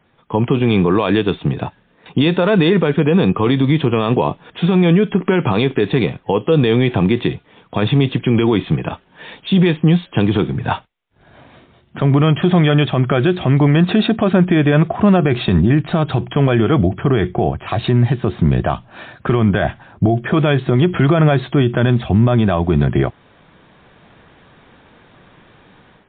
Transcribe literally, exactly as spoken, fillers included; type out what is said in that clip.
검토 중인 걸로 알려졌습니다. 이에 따라 내일 발표되는 거리두기 조정안과 추석 연휴 특별 방역 대책에 어떤 내용이 담길지 관심이 집중되고 있습니다. 씨비에스 뉴스 장규석입니다. 정부는 추석 연휴 전까지 전 국민 칠십 퍼센트에 대한 코로나 백신 일 차 접종 완료를 목표로 했고 자신했었습니다. 그런데 목표 달성이 불가능할 수도 있다는 전망이 나오고 있는데요.